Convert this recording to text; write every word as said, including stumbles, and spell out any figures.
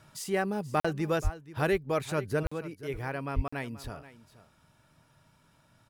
स्यामा बाल दिवस हरेक वर्ष जनवरी एघारमा मनाइन्छ।